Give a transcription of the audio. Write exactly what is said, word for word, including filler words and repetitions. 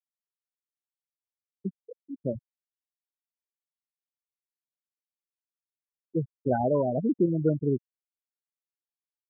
Pues, pues claro, ahora sí tiene un buen producto.